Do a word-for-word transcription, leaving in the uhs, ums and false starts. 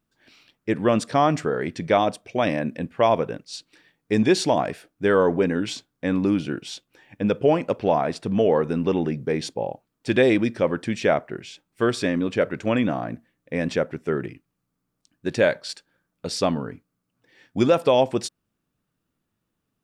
It runs contrary to God's plan and providence. In this life, there are winners and losers, and the point applies to more than Little League Baseball. Today, we cover two chapters, First Samuel chapter twenty-nine and chapter thirty. The text, a summary. We left off with